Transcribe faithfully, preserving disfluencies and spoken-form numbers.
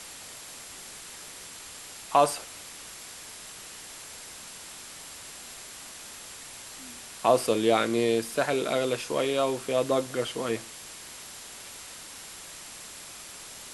حصل حصل يعني الساحل اغلى شوية وفيها ضجة شوية.